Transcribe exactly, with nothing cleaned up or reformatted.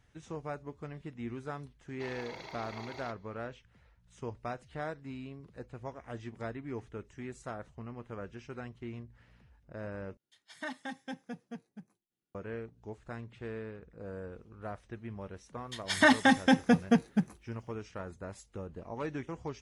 صحبت بکنیم که دیروزم توی برنامه دربارش صحبت کردیم. اتفاق عجیب غریبی افتاد توی سردخونه، متوجه شدن که این آره گفتن که رفته بیمارستان و اونجا به تاسفانه جون خودش رو از دست داده. آقای دکتر خوش